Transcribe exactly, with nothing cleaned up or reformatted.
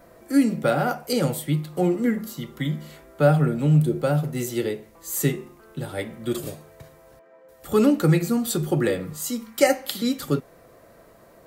une part et ensuite on multiplie par le nombre de parts désirées. C'est la règle de trois. Prenons comme exemple ce problème. Si quatre litres